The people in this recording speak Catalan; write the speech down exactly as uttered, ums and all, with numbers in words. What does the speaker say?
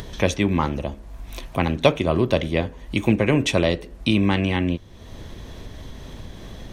que es diu mandra. Quan em toqui la loteria, hi compraré un xalet i me n'hi aniré.